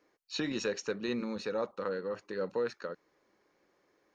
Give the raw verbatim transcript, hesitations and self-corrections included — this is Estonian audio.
Sügiseks teeb linn uusi rattahoiukohti ka Poska.